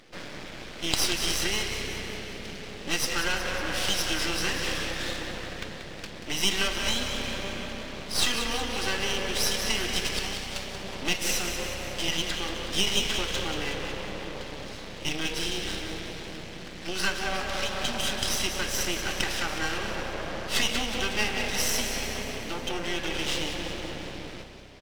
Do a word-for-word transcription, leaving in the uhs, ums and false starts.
Il se disait, n'est-ce pas là le fils de Joseph? Mais il leur dit, sûrement vous allez me citer le dicton, médecin, guéris-toi, guéris-toi toi-même, et me dire, nous avons appris tout ce qui s'est passé à Capharnaüm, fais donc de même ici, dans ton lieu d'origine.